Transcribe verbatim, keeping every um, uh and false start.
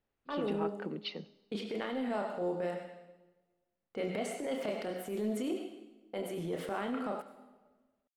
İkinci hakkım Hallo, için. ich bin eine Hörprobe. Den besten Effekt erzielen Sie, wenn Sie hierfür einen Kopf